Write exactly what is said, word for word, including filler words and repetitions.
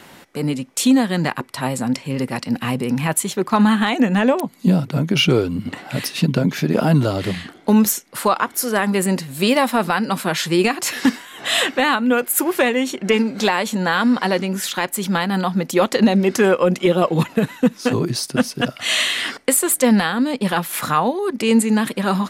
Benediktinerin der Abtei Sankt Hildegard in Aibingen. Herzlich willkommen, Herr Heinen. Hallo. Ja, danke schön. Herzlichen Dank für die Einladung. Um es vorab zu sagen, wir sind weder verwandt noch verschwägert. Wir haben nur zufällig den gleichen Namen. Allerdings schreibt sich meiner noch mit J in der Mitte und Ihrer ohne. So ist es, ja. Ist es der Name Ihrer Frau, den Sie nach Ihrer